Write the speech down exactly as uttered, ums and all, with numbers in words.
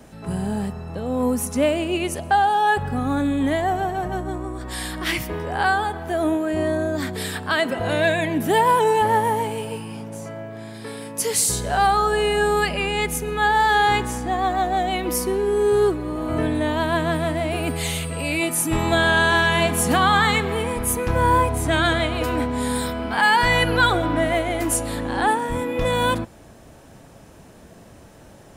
But those days are gone now. I've got the will, I've earned the right to show you it's my time tonight. It's my time, it's my time, my moments. I'm not